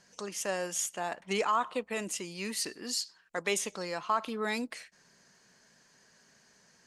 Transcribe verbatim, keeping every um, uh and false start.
says that the occupancy uses are basically a hockey rink,